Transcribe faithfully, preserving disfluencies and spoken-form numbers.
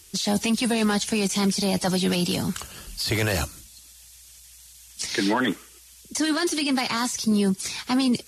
show. Thank you very much for your time today at W Radio. Sige na yan. Good morning. So we want to begin by asking you, I mean,